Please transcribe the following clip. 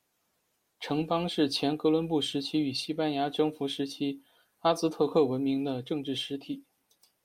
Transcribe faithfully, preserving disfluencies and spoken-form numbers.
城邦是前哥伦布时期与西班牙征服时期阿兹特克文明的政治实体。